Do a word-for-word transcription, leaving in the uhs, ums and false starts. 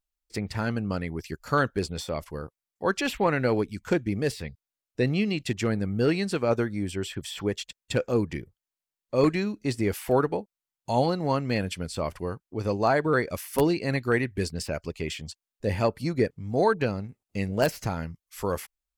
wasting time and money with your current business software, or just want to know what you could be missing, then you need to join the millions of other users who've switched to Odoo. Odoo is the affordable, all-in-one management software with a library of fully integrated business applications that help you get more done in less time for a